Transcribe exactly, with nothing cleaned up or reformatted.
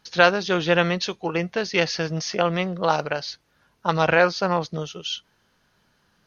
Balustrades lleugerament suculentes i essencialment glabres, amb arrels en els nusos.